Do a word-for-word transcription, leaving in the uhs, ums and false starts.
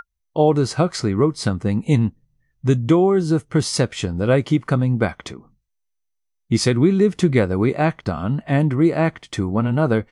Aldous Huxley wrote something in The Doors of Perception that I keep coming back to. He said we live together, we act on and react to one another